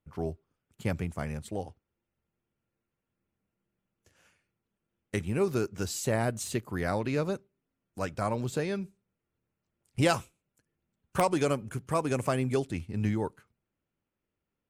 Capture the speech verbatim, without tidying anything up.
federal campaign finance law. And you know the the sad, sick reality of it, like Donald was saying? Yeah, probably gonna probably gonna find him guilty in New York.